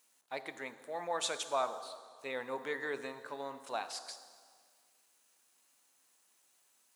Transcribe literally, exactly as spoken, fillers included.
I could drink four more such bottles. They are no bigger than cologne flasks.